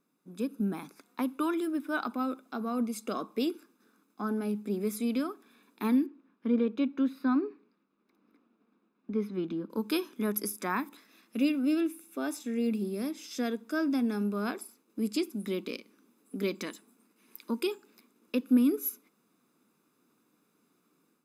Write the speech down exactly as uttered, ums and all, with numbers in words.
subject math. I told you before about about this topic on my previous video and related to some this video. Okay, let's start. Read. We will first read here. Circle the numbers which is greater. Greater. Okay, it means